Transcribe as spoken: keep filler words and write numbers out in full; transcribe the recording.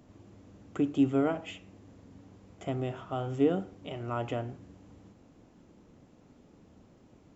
Pritiviraj Thamizhavel and Rajan